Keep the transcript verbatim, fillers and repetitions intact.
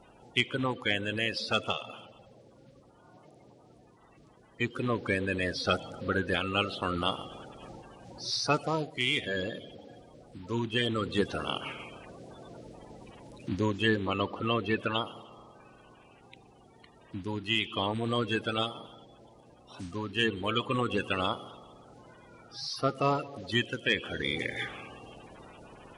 ਇੱਕ ਨੂੰ ਕਹਿੰਦੇ ਨੇ ਸਤਾ, ਇੱਕ ਨੂੰ ਕਹਿੰਦੇ ਨੇ ਸਤ। ਬੜੇ ਧਿਆਨ ਨਾਲ ਸੁਣਨਾ। ਸਤਾ ਕੀ ਹੈ? ਦੂਜੇ ਨੂੰ ਜਿੱਤਣਾ, ਦੂਜੇ ਮਨੁੱਖ ਨੂੰ ਜਿੱਤਣਾ, ਦੂਜੀ ਕੌਮ ਨੂੰ ਜਿੱਤਣਾ, ਦੂਜੇ ਮੁਲਕ ਨੂੰ ਜਿੱਤਣਾ। ਸਤਾ ਜਿੱਤ ਤੇ ਖੜੀ ਹੈ।